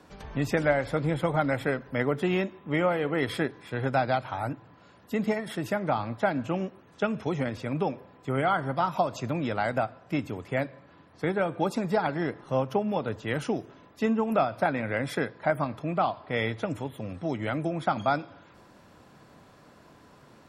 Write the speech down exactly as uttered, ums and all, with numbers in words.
您现在收听收看的是美国之音 V O A 卫视时事大家谈。今天是香港战中争普选行动九月二十八号启动以来的第九天。随着国庆假日和周末的结束，金钟的占领人士开放通道给政府总部员工上班。